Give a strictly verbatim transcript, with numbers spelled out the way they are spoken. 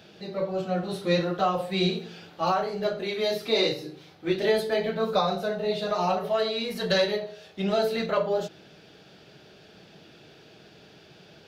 proportional to square root of V, or in the previous case with respect to concentration alpha is direct inversely proportional